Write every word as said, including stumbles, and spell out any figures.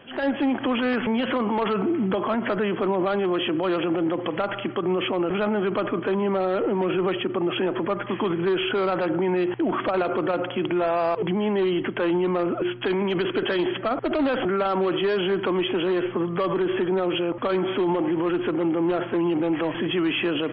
Mieszkańcy niektórzy nie są może do końca doinformowani, bo się boją, że będą podatki podnoszone. W żadnym wypadku tutaj nie ma możliwości podnoszenia podatków, gdyż Rada Gminy uchwala podatki dla gminy i tutaj nie ma z tym niebezpieczeństwa. Natomiast dla młodzieży to myślę, że jest to dobry sygnał, że w końcu Modliborzyce będą miastem i nie będą wstydziły się, że